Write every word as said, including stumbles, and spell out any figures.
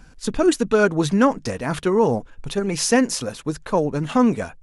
Suppose the bird was not dead after all, but only senseless with cold and hunger.